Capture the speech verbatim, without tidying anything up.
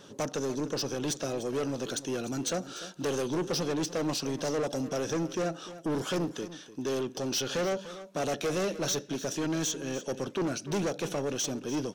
parte del Grupo Socialista al Gobierno de Castilla-La Mancha. Desde el Grupo Socialista hemos solicitado la comparecencia urgente del consejero para que dé las explicaciones eh, oportunas, diga qué favores se han pedido,